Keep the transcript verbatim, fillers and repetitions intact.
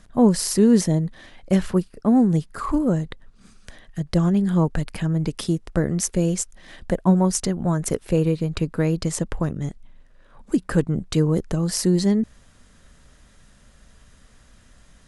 Oh, Susan, if we only could. A dawning hope had come into Keith Burton's face, but almost at once it faded into gray disappointment. We couldn't do it, though, Susan.